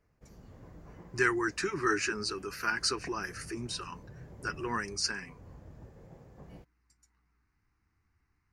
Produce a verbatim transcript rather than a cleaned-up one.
There were two versions of the Facts of Life theme song that Loring sang.